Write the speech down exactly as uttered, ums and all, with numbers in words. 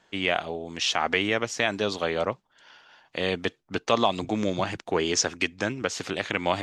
هي او مش شعبيه، بس هي انديه صغيره. آه، بت- بتطلع نجوم ومواهب كويسه جدا، بس في الاخر المواهب